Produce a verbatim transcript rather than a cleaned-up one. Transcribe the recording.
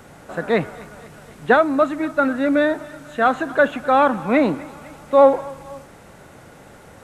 सके। जब मजहबी तंजीमें सियासत का शिकार हुई तो